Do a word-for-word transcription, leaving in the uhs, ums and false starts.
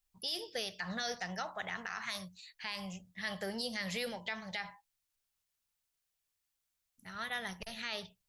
tiến về tận nơi tận gốc và đảm bảo hàng hàng hàng tự nhiên, hàng real một trăm phần trăm. Đó, đó là cái hay.